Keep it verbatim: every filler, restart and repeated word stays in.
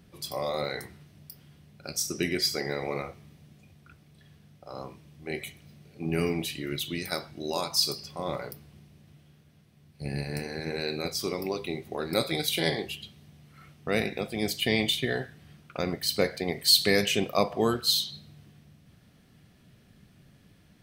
time. That's the biggest thing I want to um, make known to you, is we have lots of time. And that's what I'm looking for. Nothing has changed, right? Nothing has changed here. I'm expecting expansion upwards.